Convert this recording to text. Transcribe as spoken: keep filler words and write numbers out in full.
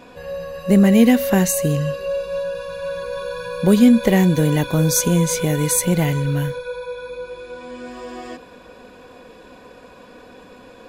De manera fácil, voy entrando en la conciencia de ser alma.